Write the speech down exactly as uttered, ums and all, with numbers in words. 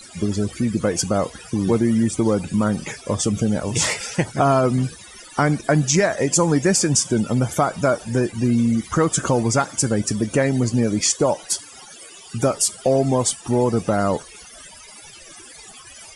there was a few debates about mm. whether you used the word mank or something else. um, and and yet, it's only this incident and the fact that the, the protocol was activated, the game was nearly stopped, that's almost brought about